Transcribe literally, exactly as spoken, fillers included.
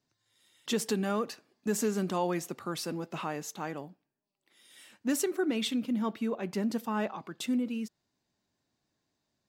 Just a note, this isn't always the person with the highest title. This information can help you identify opportunities